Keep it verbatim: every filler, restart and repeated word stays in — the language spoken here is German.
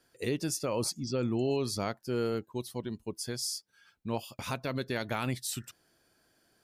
Älteste aus Iserlohn sagte kurz vor dem Prozess noch, hat damit ja gar nichts zu tun.